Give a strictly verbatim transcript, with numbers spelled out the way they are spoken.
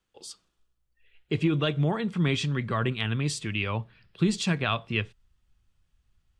If you would like more information regarding Anime Studio, please check out the